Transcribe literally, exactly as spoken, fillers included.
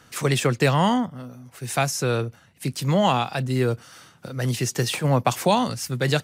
Il faut aller sur le terrain. On fait face euh, effectivement à, à des euh, manifestations euh, parfois. Ça ne veut pas dire